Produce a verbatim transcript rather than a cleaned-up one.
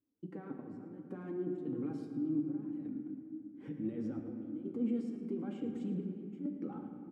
Říká o zametání před vlastním prahem. Nezapomínejte, že jsem ty vaše příběhy četla.